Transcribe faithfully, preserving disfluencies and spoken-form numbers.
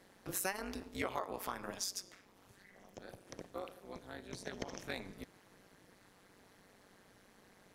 With sand, your heart will find rest. Well, well, can I just say one thing?